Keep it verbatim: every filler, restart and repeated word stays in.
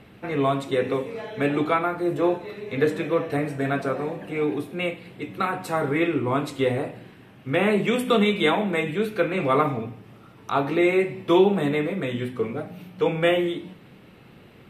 Launch किया। तो मैं लुकाना के जो इंडस्ट्री को थैंक्स देना चाहता हूँ कि उसने इतना अच्छा रील लॉन्च किया है। मैं यूज तो नहीं किया हूँ, मैं यूज करने वाला हूँ, अगले दो महीने में मैं यूज करूंगा। तो मैं